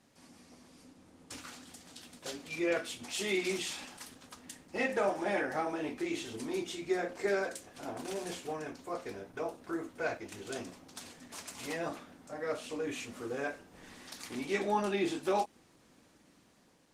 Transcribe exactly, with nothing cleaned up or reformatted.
You got some cheese. It don't matter how many pieces of meat you got cut. Oh man, this one of them fucking adult-proof packages, ain't it? Yeah, I got a solution for that. When you get one of these adult